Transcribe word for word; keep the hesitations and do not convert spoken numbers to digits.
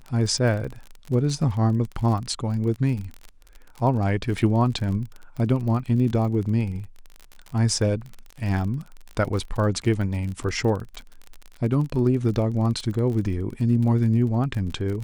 I said, "What is the harm of Ponce going with me?" "All right, if you want him. I don't want any dog with me." I said, "Am," that was Pard's given name for short. "I don't believe the dog wants to go with you any more than you want him to."